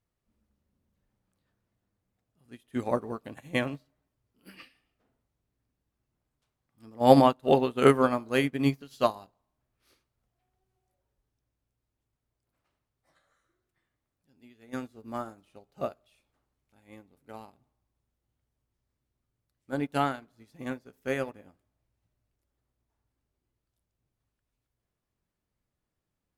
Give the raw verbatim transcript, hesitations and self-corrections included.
of these two hard-working hands. And when all my toil is over and I'm laid beneath the sod, and these hands of mine shall touch the hands of God. Many times these hands have failed him.